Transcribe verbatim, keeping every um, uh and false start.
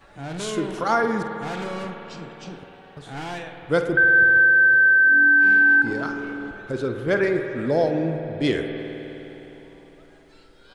Allô? Surprise! Allô? Ah, yeah. Yeah, has a very long beard.